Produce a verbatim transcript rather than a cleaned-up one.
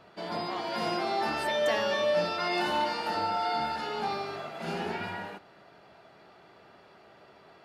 Sit down.